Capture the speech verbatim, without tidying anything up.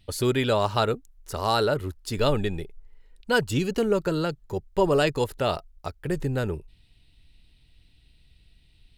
మసూరీలో ఆహారం చాలా రుచిగా ఉండింది. నా జీవితంలోకల్లా గొప్ప మలాయ్ కోఫ్తా అక్కడే తిన్నాను.